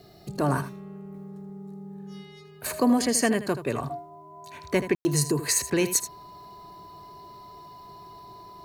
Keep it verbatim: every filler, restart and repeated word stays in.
Tola. V komoře se netopilo. Teplý vzduch z plic